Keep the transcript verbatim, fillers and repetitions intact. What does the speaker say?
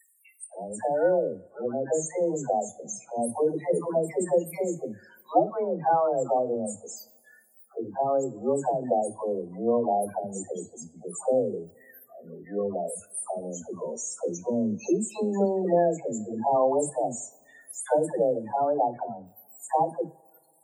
Terror, savings aspects, for the papermetric education, luckily Empower has all the answers. Empower is real-time dashboard of real-life conversations to get clarity on the real-life financial goals. So it's going eighteen million Americans to Empower What's Next. Start today at empower dot com.